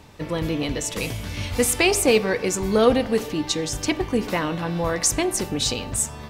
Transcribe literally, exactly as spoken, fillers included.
the blending industry. The Space Saver is loaded with features typically found on more expensive machines.